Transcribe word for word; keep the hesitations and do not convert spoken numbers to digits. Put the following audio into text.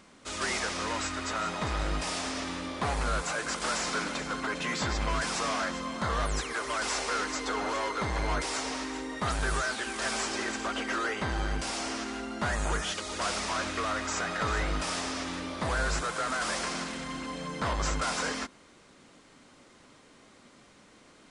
Freedom lost eternal. Honor takes precedent in the producer's mind's eye, corrupting divine spirits to a world of white. Underground intensity is but a dream, vanquished by the mind-blowing saccharine. Where's the dynamic? Not the static.